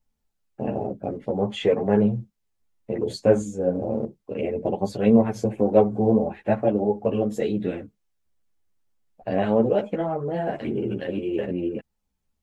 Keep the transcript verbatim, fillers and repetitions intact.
آه، كان في ماتش رومانيا. الأستاذ آه، يعني كانوا خسرانين واحد صفر وجاب جون واحتفل وهو الكورة لمسة إيده يعني. آه، هو دلوقتي نوعا ما ال- ال- ال-